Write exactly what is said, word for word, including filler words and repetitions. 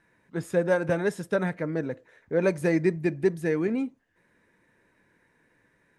بس ده ده انا لسه، استنى هكمل لك. يقول لك زي دب دب دب زي ويني.